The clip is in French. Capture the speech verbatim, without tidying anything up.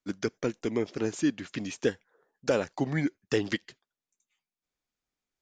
le département français du Finistère, dans la commune d'Einwick.